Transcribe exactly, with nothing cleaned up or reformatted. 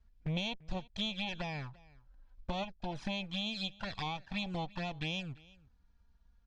मैं थकी गेदा पर तुसेंगी एक आखिरी मौका देंग।